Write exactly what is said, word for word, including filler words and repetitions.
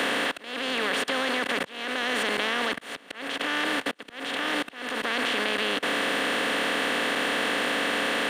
maybe you were still in your pajamas and now it's brunch time. It's brunch time. Time for brunch. You maybe